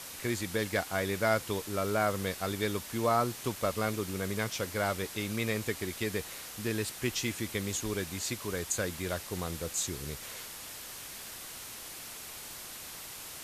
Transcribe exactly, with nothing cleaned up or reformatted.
Crisi belga ha elevato l'allarme a livello più alto, parlando di una minaccia grave e imminente che richiede delle specifiche misure di sicurezza e di raccomandazioni.